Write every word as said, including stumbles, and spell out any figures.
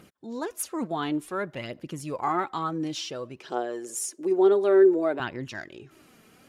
Let's rewind for a bit because you are on this show because we want to learn more about your journey.